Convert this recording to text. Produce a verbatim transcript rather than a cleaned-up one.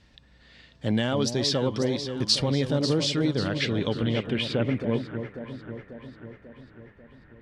And now, as they celebrate its twentieth anniversary, they're actually opening up their seventh.